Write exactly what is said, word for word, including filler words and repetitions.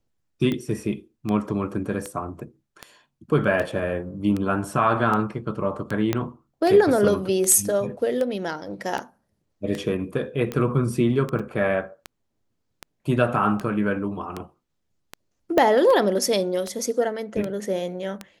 Sì, sì, sì, molto molto interessante. Poi beh, c'è Vinland Saga anche che ho trovato carino, che Quello non questo è l'ho molto visto, recente, quello mi manca. recente, e te lo consiglio perché ti dà tanto a livello umano. Bello, allora me lo segno, cioè sicuramente me Sì. lo segno.